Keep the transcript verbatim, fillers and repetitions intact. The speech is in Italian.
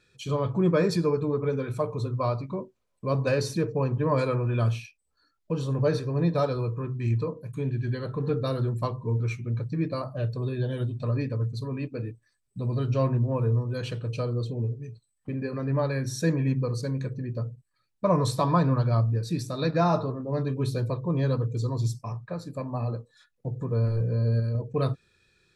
Ci sono alcuni paesi dove tu puoi prendere il falco selvatico, lo addestri e poi in primavera lo rilasci. Poi ci sono paesi come in Italia dove è proibito e quindi ti devi accontentare di un falco cresciuto in cattività e te lo devi tenere tutta la vita perché se lo liberi, dopo tre giorni muore, non riesci a cacciare da solo, capito? Quindi è un animale semi-libero, semi-cattività. Però non sta mai in una gabbia, sì, sta legato nel momento in cui sta in falconiera perché sennò si spacca, si fa male, oppure, eh, oppure